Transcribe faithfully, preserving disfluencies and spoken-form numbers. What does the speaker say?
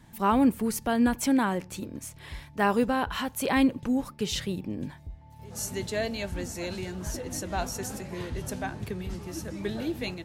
Frauenfußball-Nationalteams. Darüber hat sie ein Buch geschrieben. It's the journey of resilience. It's about sisterhood. It's about communities. Believing